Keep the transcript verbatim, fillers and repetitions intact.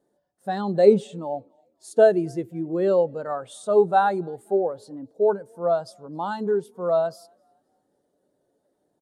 foundational studies, if you will, but are so valuable for us and important for us, reminders for us